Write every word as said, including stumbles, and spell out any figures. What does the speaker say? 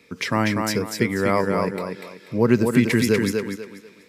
We're trying, trying to figure, to figure out, like, like, what are the what features, are the features that we... That we